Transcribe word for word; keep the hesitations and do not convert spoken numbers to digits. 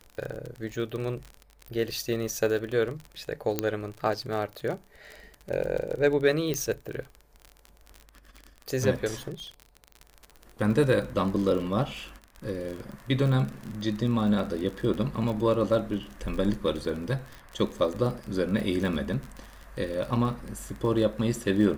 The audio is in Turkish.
e, vücudumun geliştiğini hissedebiliyorum. İşte kollarımın hacmi artıyor. E, ve bu beni iyi hissettiriyor. Siz evet. yapıyor musunuz? Bende de dumbbell'larım var. Ee, bir dönem ciddi manada yapıyordum ama bu aralar bir tembellik var üzerinde. Çok fazla üzerine eğilemedim. Ee, ama spor yapmayı seviyorum.